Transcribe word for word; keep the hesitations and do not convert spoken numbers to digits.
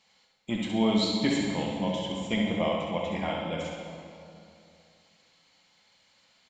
It was difficult not to think about what he had left.